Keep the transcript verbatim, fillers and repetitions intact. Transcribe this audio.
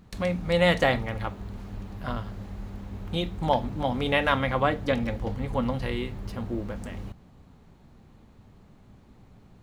ไม่ไม่แน่ใจเหมือนกันครับอ่านี่หมอหมอมีแนะนำไหมครับว่าอย่างอย่างผมนี่ควรต้องใช้แชมพูแบบไหน